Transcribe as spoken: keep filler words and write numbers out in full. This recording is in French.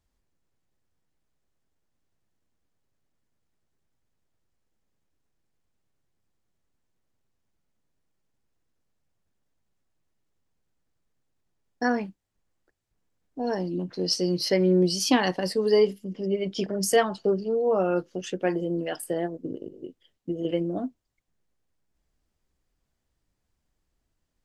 Ah oui. Ouais, donc euh, c'est une famille de musiciens à la fin. Est-ce que vous avez vous faisiez des petits concerts entre vous euh, pour, je sais pas, des anniversaires ou des, des événements?